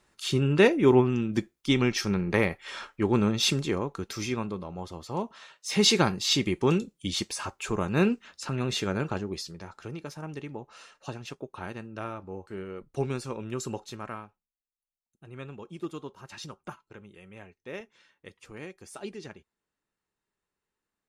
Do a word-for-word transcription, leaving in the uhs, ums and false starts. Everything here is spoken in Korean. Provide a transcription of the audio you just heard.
긴데 요런 느낌을 주는데 요거는 심지어 그 두 시간도 넘어서서 세 시간 십이 분 이십사 초라는 상영 시간을 가지고 있습니다. 그러니까 사람들이 뭐 화장실 꼭 가야 된다, 뭐 그 보면서 음료수 먹지 마라, 아니면은 뭐 이도저도 다 자신 없다 그러면 예매할 때 애초에 그 사이드 자리